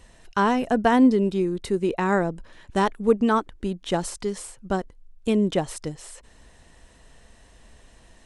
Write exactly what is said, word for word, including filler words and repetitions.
I abandoned you to the Arab. That would not be justice, but injustice.